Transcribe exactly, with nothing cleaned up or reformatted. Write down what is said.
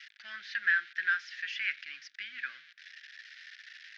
Konsumenternas försäkringsbyrå.